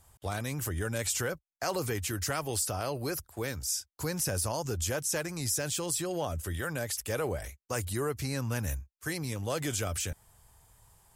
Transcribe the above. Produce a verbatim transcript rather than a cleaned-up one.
Planning for your next trip? Elevate your travel style with Quince. Quince has all the jet-setting essentials you'll want for your next getaway, like European linen, premium luggage option.